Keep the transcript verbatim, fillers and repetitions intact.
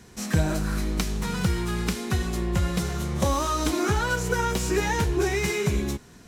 Он разноцветный.